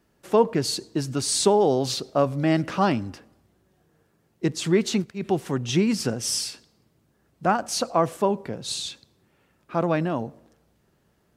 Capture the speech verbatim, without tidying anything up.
Focus is the souls of mankind. It's reaching people for Jesus. That's our focus. How do I know?